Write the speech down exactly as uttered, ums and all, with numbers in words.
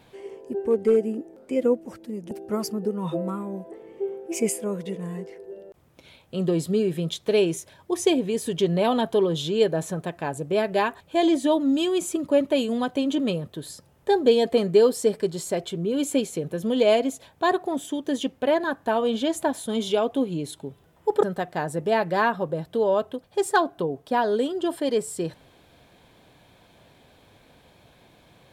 e poderem ter a oportunidade próxima do normal. Isso é extraordinário. Em dois mil e vinte e três, o Serviço de Neonatologia da Santa Casa B H realizou mil e cinquenta e um atendimentos. Também atendeu cerca de sete mil e seiscentas mulheres para consultas de pré-natal em gestações de alto risco. O Santa Casa B H, Roberto Otto, ressaltou que, além de oferecer